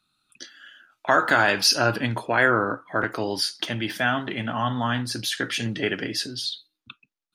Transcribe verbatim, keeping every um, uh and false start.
Archives of Enquirer articles can be found in online subscription databases.